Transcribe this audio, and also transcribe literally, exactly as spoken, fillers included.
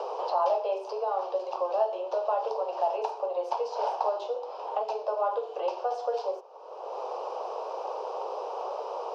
చాలా టేస్టీగా ఉంటుంది కూడా. దీంతో పాటు కొన్ని కర్రీస్ కొన్ని రెసిపీస్ చేసుకోవచ్చు అండ్ దీంతో పాటు బ్రేక్ఫాస్ట్ కూడా చేసుకోవచ్చు.